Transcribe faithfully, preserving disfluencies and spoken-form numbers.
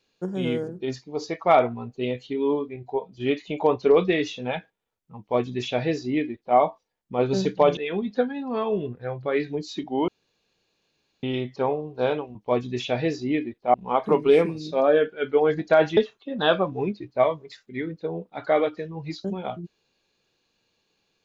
E Aham. desde que você, claro, mantenha aquilo enco- do jeito que encontrou, deixe, né? Não pode deixar resíduo e tal. Mas você pode Aham. nenhum e também não é um, é um país muito seguro. Então, né, não pode deixar resíduo e tal. Não há Sim, problema, sim. só é, é bom evitar dias porque neva muito e tal, muito frio, então acaba tendo um risco maior.